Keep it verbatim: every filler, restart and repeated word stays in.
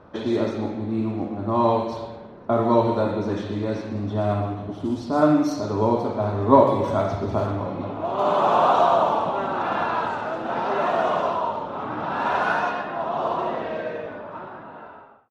از مؤمنین و مؤمنات، ارواح در گذشته از این جمع خصوصا صلوات قراری ختم بفرمایید.